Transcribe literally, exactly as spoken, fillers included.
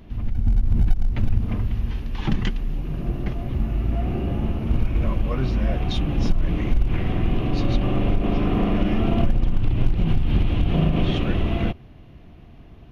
Now, what is that? Smith, I mean, this is straight.